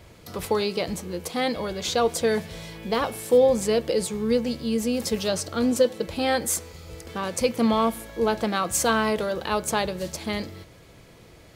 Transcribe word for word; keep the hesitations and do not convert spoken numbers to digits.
Before you get into the tent or the shelter, that full zip is really easy to just unzip the pants, uh, take them off, let them outside or outside of the tent.